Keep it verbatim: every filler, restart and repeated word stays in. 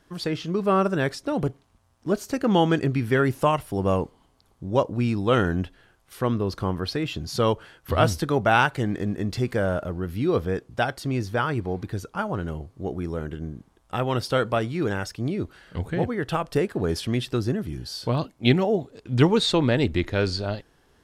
conversation, move on to the next. No, but let's take a moment and be very thoughtful about what we learned from those conversations. So for mm-hmm. us to go back and, and, and take a, a review of it, that to me is valuable because I want to know what we learned. And I want to start by you and asking you, okay, what were your top takeaways from each of those interviews? Well, you know, there was so many because uh,